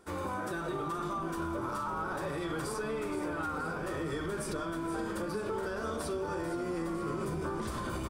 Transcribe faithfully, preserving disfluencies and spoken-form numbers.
Down deep in my heart, I've been seen, I've been stung as it melts away.